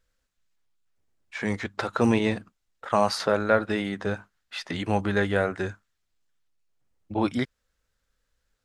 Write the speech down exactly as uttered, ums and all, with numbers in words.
Çünkü takım iyi, transferler de iyiydi. İşte Immobile geldi. Bu ilk